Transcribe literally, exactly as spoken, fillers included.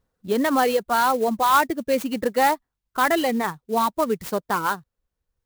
என்ன மாரியப்பா உன் பாட்டுக்கு பேசிக்கிட்டு இருக்க? கடல் என்ன உன் அப்பா வீட்டு சொத்தா?